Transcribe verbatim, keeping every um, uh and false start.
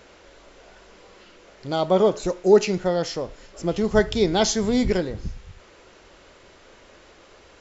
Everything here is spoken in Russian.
Наоборот, все очень хорошо. Смотрю хоккей. Наши выиграли.